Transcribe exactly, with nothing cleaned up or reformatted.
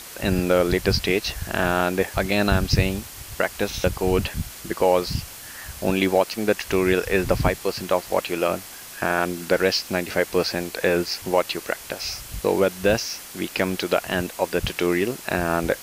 in the later stage. And again I'm saying practice the code, because only watching the tutorial is the five percent of what you learn, and the rest ninety-five percent is what you practice. So with this we come to the end of the tutorial, and